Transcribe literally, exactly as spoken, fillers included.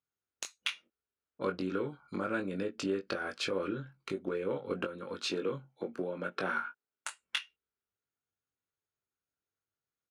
Odilo ma rangine tye tar col kigweyo odonyo ocelo obwo matar.